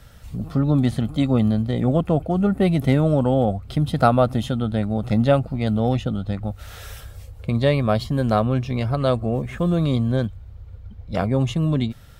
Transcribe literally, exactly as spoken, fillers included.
붉은 빛을 띠고 있는데, 요것도 꼬들빼기 대용으로 김치 담아 드셔도 되고 된장국에 넣으셔도 되고 굉장히 맛있는 나물 중에 하나고 효능이 있는 약용 식물이